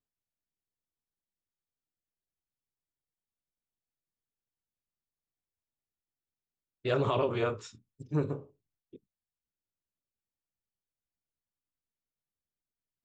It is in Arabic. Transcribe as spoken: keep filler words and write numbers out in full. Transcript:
يا نهار ابيض.